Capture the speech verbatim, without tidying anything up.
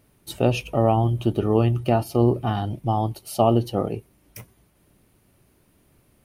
It is fetched around to the ruined castle and Mount Solitary.